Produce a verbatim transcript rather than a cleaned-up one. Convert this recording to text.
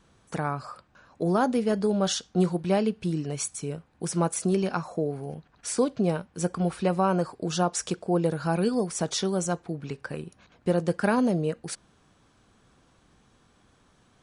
Страх. Улады, вядома ж, не гублялі пільнасці, узмацнілі ахову. Сотня, закамуфляваных у жабскі колер гарылаў, сачыла за публікай. Перад экранамі